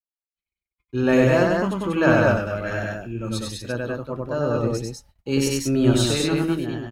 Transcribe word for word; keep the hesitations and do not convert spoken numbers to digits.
La edad postulada para los estratos portadores es Mioceno final.